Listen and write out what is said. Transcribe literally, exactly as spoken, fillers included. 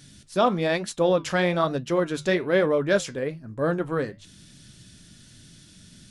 Some Yanks stole a train on the Georgia State Railroad yesterday and burned a bridge.